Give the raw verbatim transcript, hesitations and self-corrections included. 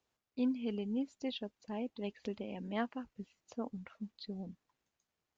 In hellenistischer Zeit wechselte er mehrfach Besitzer und Funktion.